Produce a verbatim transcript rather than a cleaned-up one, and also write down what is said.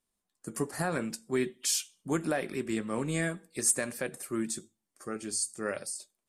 The propellant, which would likely be ammonia, is then fed through to produce thrust.